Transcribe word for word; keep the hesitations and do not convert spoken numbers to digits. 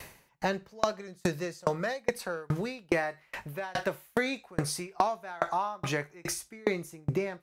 and plug it into this omega term, we get that the frequency of our object experiencing damped